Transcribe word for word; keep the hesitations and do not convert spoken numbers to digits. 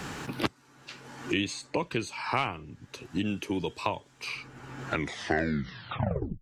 He stuck his hand into the pouch and found